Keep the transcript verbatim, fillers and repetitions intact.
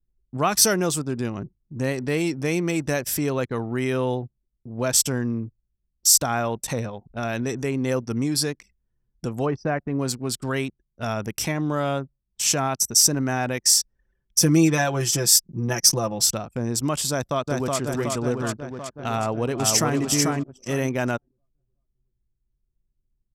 Rockstar knows what they're doing. They they they made that feel like a real Western style tale, uh, and they, they nailed the music. The voice acting was was great. Uh, the camera shots, the cinematics. To me, that was just next level stuff. And as much as I thought The Witcher three delivered uh, what it was uh, trying what it was to do, trying, it ain't got nothing.